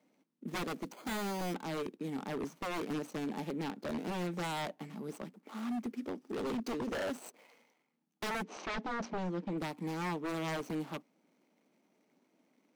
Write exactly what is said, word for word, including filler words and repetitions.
that at the time, I, you know, I was very innocent. I had not done any of that. And I was like, Mom, do people really do this? And it's striking to me looking back now, realizing how